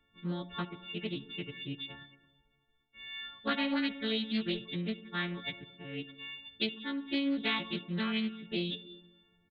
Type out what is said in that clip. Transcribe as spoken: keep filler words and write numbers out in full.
more positivity to the future. What I want to leave you with in this final episode is something that is known to be